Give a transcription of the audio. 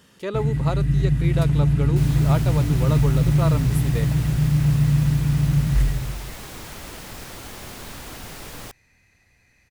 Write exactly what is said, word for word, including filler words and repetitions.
ಕೆಲವು ಭಾರತೀಯ ಕ್ರೀಡಾ ಕ್ಲಬ್ಗಳು ಈ ಆಟವನ್ನು ಒಳಗೊಳ್ಳಲು ಪ್ರಾರಂಭಿಸಿವೆ.